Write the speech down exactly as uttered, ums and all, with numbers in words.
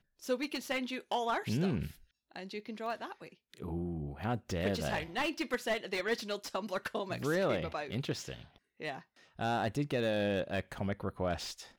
So we can send you all our mm. stuff, and you can draw it that way. Ooh, how dare Which they? Which is how ninety percent of the original Tumblr comics really? came about. Interesting. Yeah. Uh, I did get a, a comic request